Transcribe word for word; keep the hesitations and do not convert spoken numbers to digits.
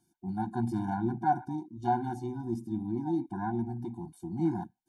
una considerable parte ya había sido distribuida y probablemente consumida